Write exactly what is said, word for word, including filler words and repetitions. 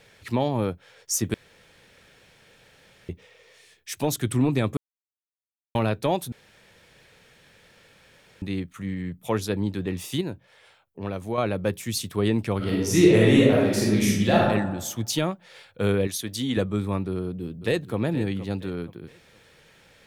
Typiquement, euh, c'est... Je pense que tout le monde est un peu dans l'attente des plus proches amis de Delphine. On la voit à la battue citoyenne qui est organisée. Elle est avec Cédric Jubillat, elle le soutient. Euh, elle se dit il a besoin de, de, d'aide quand même. Il vient de... de...